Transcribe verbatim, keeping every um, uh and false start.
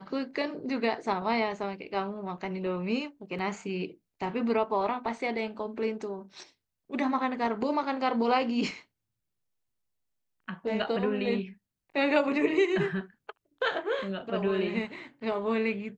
Aku kan juga sama ya, sama kayak kamu, makan Indomie pakai nasi. Tapi beberapa orang pasti ada yang komplain tuh, udah makan karbo, makan karbo lagi. Aku Kayak nggak peduli. komplain. Nggak peduli. Nggak Nggak peduli. boleh, nggak boleh gitu.